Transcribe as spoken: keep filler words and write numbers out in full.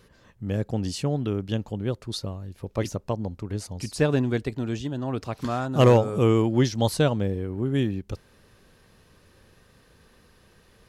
mais à condition de bien conduire tout ça. Il ne faut pas et que ça parte dans tous les sens. Tu te sers des nouvelles technologies maintenant, le Trackman? Alors, euh... Euh, oui, je m'en sers, mais oui, oui. Pas...